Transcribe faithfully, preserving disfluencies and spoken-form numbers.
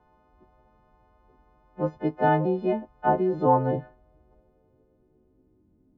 Воспитание Аризоны.